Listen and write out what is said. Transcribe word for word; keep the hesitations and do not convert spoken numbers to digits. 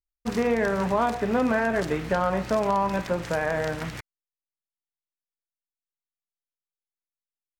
Dear, what's in the matter? Be Johnny so long at the fair.